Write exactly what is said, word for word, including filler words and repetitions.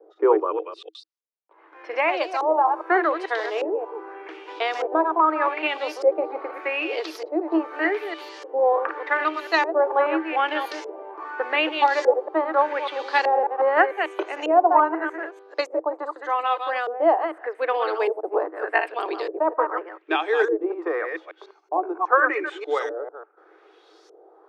skill levels. Today it's all about spindle turning. And with my colonial candlestick, as you can see, it's two pieces. We'll turn them separately. One is the main part of the spindle, which you'll cut out of this, and the other one is basically just drawn off around this, because we don't want to waste the wood, so that's why we do it separately. Now here are the details. On the turning square,